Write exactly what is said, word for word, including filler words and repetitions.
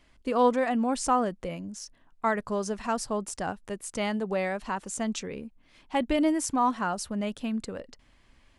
The older and more solid things, articles of household stuff that stand the wear of half a century, had been in the small house when they came to it.